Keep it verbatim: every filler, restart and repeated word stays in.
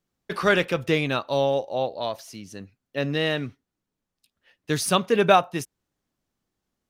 a critic of Dana all, all off season. And then there's something about this